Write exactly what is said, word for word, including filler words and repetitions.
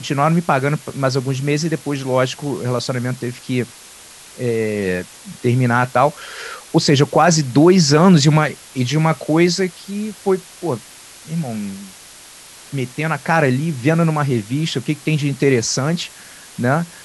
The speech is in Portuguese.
continuaram me pagando mais alguns meses e depois, lógico, o relacionamento teve que é, terminar e tal. Ou seja, quase dois anos de uma, de uma coisa que foi, pô, irmão, metendo a cara ali, vendo numa revista o que, que tem de interessante, né?